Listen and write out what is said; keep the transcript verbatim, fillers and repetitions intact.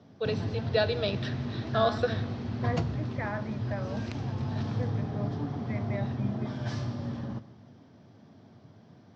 por esse tipo de alimento. Nossa. Tá explicado, então. Se a pessoa entender assim.